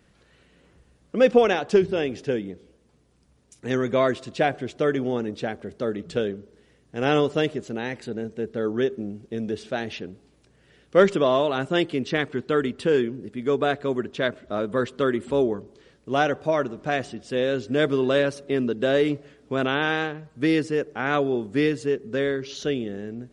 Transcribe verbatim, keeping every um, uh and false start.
Let me point out two things to you in regards to chapters thirty-one and chapter thirty-two. And I don't think it's an accident that they're written in this fashion. First of all, I think in chapter thirty-two, if you go back over to chapter uh, verse thirty-four, the latter part of the passage says, "Nevertheless, in the day when I visit, I will visit their sin